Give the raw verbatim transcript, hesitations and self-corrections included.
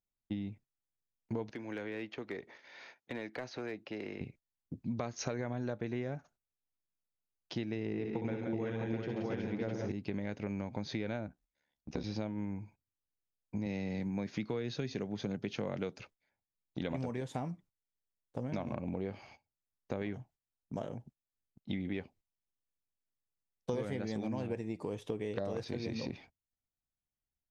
Y Optimus le había dicho que en el caso de que va, salga mal la pelea, que le ponga el poder al bicho para sacrificarse y que Megatron no consiga nada. Entonces Sam eh, modificó eso y se lo puso en el pecho al otro. Y lo ¿Y mató. murió Sam también? No, no, no murió. Está vivo Vale. y vivió. Todo Luego, en sigue la viviendo, ¿no? Es segunda. verídico esto que todo Claro, sí, sigue sí, viviendo. sí.